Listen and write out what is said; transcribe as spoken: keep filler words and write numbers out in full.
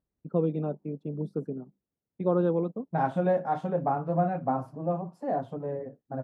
ঠিক হবে কিনা আর কি ঠিক বুঝতেছি না। কি করা যায় বলো তো? না আসলে আসলে বান্দরবানের বাসগুলো হচ্ছে আসলে মানে